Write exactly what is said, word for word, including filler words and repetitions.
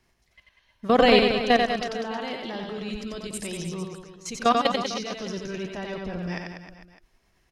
Vorrei poter controllare l'algoritmo di Facebook, siccome decide cosa è prioritario per me.